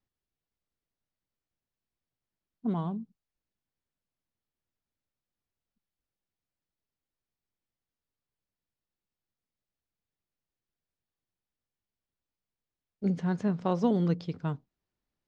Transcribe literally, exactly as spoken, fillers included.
Tamam. İnternet en fazla on dakika.